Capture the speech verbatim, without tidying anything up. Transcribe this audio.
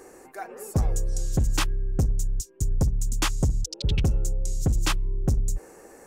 Got the sauce.